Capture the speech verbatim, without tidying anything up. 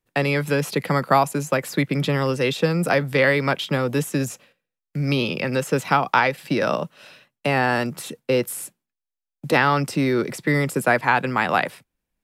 any of this to come across as like sweeping generalizations. I very much know this is me and this is how I feel. And it's down to experiences I've had in my life.